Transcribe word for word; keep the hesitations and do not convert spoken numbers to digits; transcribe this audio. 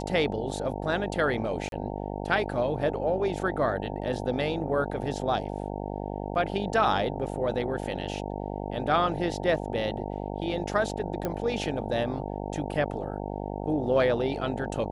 tables of planetary motion Tycho had always regarded as the main work of his life. But he died before they were finished, and on his deathbed he entrusted the completion of them to Kepler, who loyally undertook